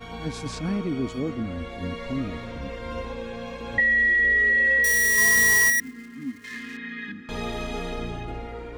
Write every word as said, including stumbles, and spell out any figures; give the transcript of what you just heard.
The society was organized in the corner.